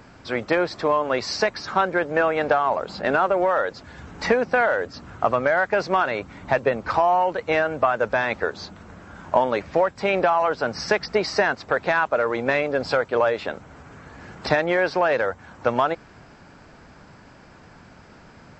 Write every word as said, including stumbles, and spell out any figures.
is reduced to only six hundred million dollars. In other words, two-thirds of America's money had been called in by the bankers. Only fourteen dollars and sixty cents per capita remained in circulation. Ten years later, the money